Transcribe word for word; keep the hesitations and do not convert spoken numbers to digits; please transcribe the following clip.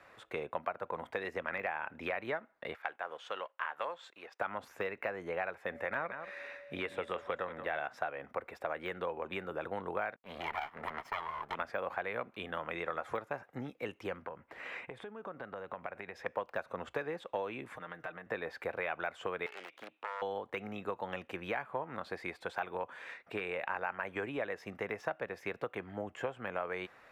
que comparto con ustedes de manera diaria. He faltado solo a dos y estamos cerca de llegar al centenar. Y esos dos fueron, ya la saben, porque estaba yendo o volviendo de algún lugar y era demasiado, demasiado jaleo y no me dieron las fuerzas ni el tiempo. Estoy muy contento de compartir ese podcast con ustedes. Hoy, fundamentalmente, les querré hablar sobre el equipo técnico con el que viajo. No sé si esto es algo que a la mayoría les interesa, pero es cierto que muchos me lo habéis